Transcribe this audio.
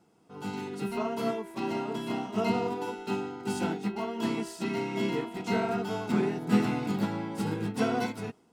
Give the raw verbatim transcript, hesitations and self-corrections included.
So follow, follow, follow the signs you only see if you travel with me.